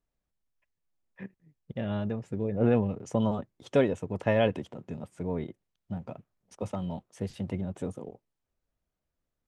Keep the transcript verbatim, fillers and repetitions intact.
いやー、でもすごいな。でも、その、一人でそこ耐えられてきたっていうのはすごい、なんか、息子さんの精神的な強さを